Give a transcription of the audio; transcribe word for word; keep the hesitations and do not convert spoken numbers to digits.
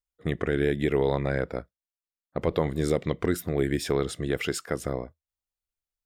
не прореагировала на это, а потом внезапно прыснула и, весело рассмеявшись, сказала: